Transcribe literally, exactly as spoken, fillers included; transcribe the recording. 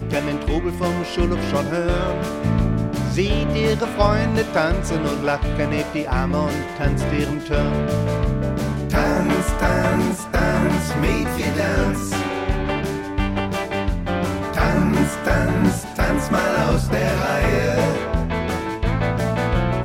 kann den Trubel vom Schulhof schon hören. Sieht ihre Freunde tanzen und lacht, hebt die Arme und tanzt ihren Turn. Tanz, tanz, tanz, Mädchen, tanz. Tanz, tanz, tanz mal aus der Reihe.